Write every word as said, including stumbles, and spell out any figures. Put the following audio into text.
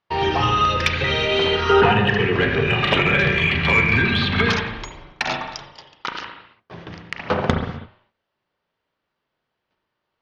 Why did you put a record on today? A new spin.